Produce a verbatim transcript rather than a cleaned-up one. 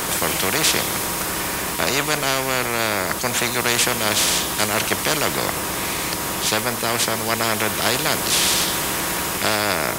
for tourism. Uh, even our uh, configuration as an archipelago, seven thousand one hundred islands. Uh,